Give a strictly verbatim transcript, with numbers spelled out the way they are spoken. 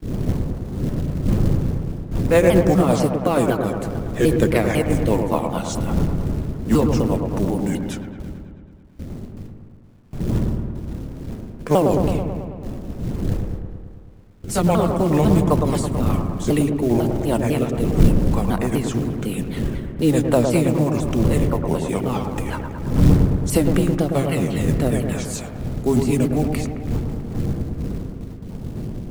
Verenpunaiset taidakat, heittäkää heti tolvaamasta. Juoksu loppuu nyt. Prologi. Samalla kun lammikko kasvaa, se liikkuu lattian heilahtelujen mukana eri suuntiin, niin että siihen muodostuu erikokoisia lattia. Sen pinta väreilee täydessä, kuin siinä kulkisi.